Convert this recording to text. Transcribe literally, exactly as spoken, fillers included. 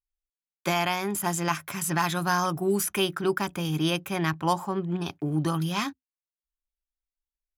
Terén sa zľahka zvažoval k úzkej kľukatej rieke na plochom dne údolia